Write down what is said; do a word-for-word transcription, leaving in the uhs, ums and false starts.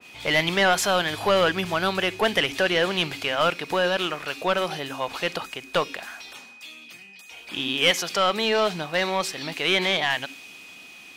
El anime basado en el juego del mismo nombre cuenta la historia de un investigador que puede ver los recuerdos de los objetos que toca. Y eso es todo, amigos, nos vemos el mes que viene. Ah, no.